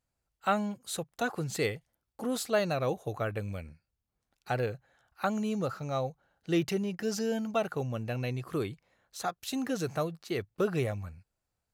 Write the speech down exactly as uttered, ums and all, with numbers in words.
आं सप्ता खुनसे क्रुज लाइनाराव हगारदोंमोन आरो आंनि मोखांआव लैथोनि गोजोन बारखौ मोनदांनायनिख्रुइ साबसिन गोजोनथाव जेबो गैयामोन।